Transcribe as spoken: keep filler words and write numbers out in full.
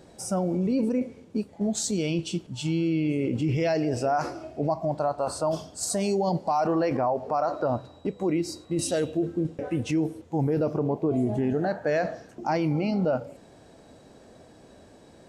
livre e consciente de, de realizar uma contratação sem o amparo legal para tanto. E por isso, o Ministério Público pediu, por meio da promotoria de Irunepé, a emenda